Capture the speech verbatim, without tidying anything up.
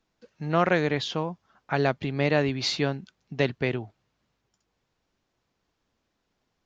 No regresó a la Primera División del Perú.